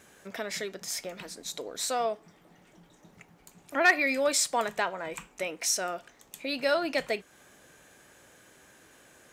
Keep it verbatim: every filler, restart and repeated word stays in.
and kind of show you what this game has in store. So, right out here, you always spawn at that one, I think. So, here you go. You got the